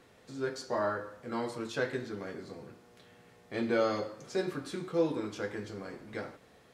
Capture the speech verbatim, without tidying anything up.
is expired, and also the check engine light is on. And uh, it's in for two codes on the check engine light. You got